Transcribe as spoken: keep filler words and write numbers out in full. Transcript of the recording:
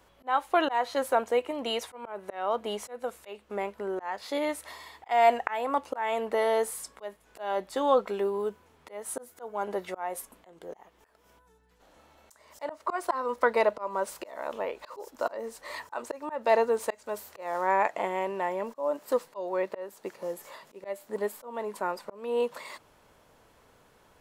Now for lashes, I'm taking these from Ardell. These are the fake Meg lashes, and I am applying this with the duo glue. This is the one that dries in black. And of course, I haven't forget about mascara. Like, who does? I'm taking my Better Than Sex mascara, and I am going to forward this because you guys did it so many times for me.